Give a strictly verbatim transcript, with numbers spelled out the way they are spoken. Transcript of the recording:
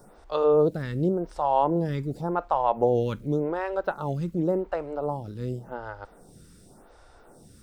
เออแต่นี่มันซ้อมไงกูแค่มาต่อโบทมึงแม่งก็จะเอาให้กูเล่นเต็มตลอดเลยฮะ